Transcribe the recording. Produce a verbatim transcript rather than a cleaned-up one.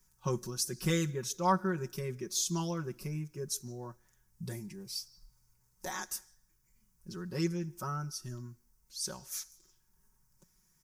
hopeless. The cave gets darker, the cave gets smaller, the cave gets more dangerous. That is where David finds himself.